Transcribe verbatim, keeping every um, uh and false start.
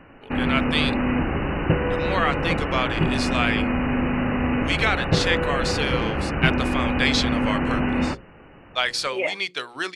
And I think the more I think about it, it's like we got to check ourselves at the foundation of our purpose. Like, so yeah. we need to really